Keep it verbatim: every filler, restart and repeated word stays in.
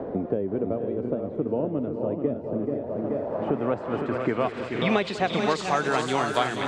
David, about what you're saying, sort of ominous, I guess. Should the rest of us just give up? You might just have to work harder on your environment.